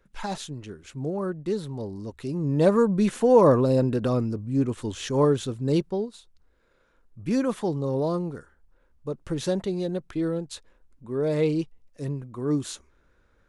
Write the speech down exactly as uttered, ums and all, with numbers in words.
Passengers, more dismal-looking, never before landed on the beautiful shores of Naples. Beautiful no longer, but presenting in appearance gray and gruesome.